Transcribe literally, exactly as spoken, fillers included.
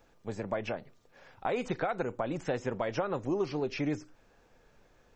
в Азербайджане. А эти кадры полиция Азербайджана выложила через